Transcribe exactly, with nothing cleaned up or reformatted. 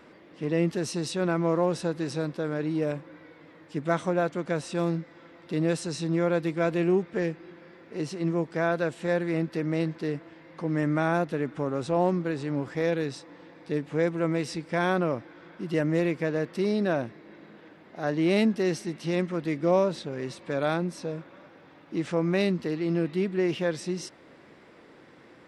que la intercesión amorosa de Santa María, que bajo la advocación de Nuestra Señora de Guadalupe es invocada fervientemente como madre por los hombres y mujeres del pueblo mexicano y de América Latina, aliente este tiempo de gozo y esperanza y fomente el ineludible ejercicio